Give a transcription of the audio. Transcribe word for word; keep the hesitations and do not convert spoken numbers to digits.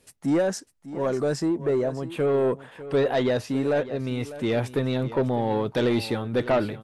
tías o algo así, veía mucho, pues allá sí la, mis tías tenían como televisión de cable.